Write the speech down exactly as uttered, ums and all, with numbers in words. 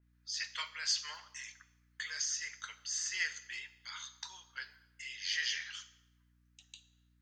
Cet emplacement est classé comme C F B par Koppen et Geiger.